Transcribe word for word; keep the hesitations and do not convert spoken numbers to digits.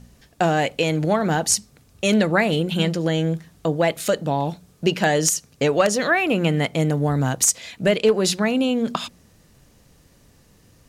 uh, in warm-ups in the rain handling a wet football because it wasn't raining in the in the warm-ups, but it was raining